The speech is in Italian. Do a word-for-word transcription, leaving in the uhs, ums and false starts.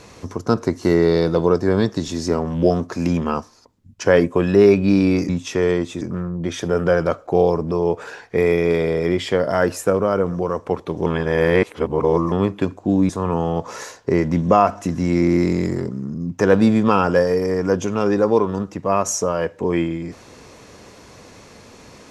L'importante è che lavorativamente ci sia un buon clima, cioè i colleghi dice, ci- mh, riesce ad andare d'accordo, e riesce a instaurare un buon rapporto con le il lavoro. Nel momento in cui sono eh, dibattiti, mh, te la vivi male, eh, la giornata di lavoro non ti passa e poi